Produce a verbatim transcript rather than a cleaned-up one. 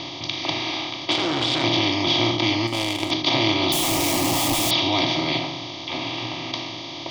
Terror settings have been made tailors for his wifery.